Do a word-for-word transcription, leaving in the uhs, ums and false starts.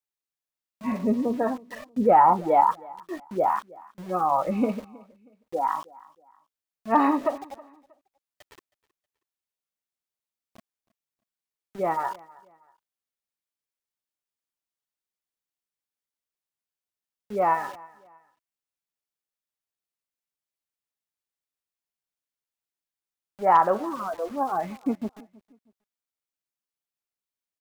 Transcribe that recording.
Dạ, dạ, dạ, rồi, dạ. Dạ. Dạ. Dạ, đúng rồi, đúng rồi.